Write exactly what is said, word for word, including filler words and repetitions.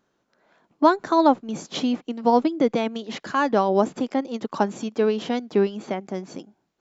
one count of mischief involving the damaged car door was taken into consideration during sentencing